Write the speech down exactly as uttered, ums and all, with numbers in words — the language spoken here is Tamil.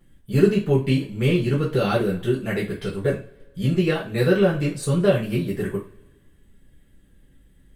இறுதிப் போட்டி மே இருபத்து ஆறு அன்று நடைபெற்றதுடன் இந்தியா நெதர்லாந்தின் சொந்த அணியை எதிர்கொள்